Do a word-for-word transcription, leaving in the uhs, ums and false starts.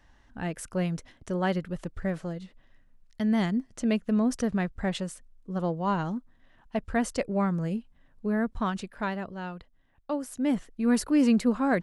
I exclaimed, delighted with the privilege. And then, to make the most of my precious little while, I pressed it warmly, whereupon she cried out loud, "Oh, Smith, you are squeezing too hard.